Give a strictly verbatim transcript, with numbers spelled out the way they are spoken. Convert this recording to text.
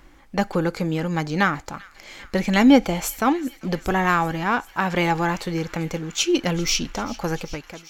da quello che mi ero immaginata, perché nella mia testa dopo la laurea avrei lavorato direttamente all'uscita, cosa che poi è caduta.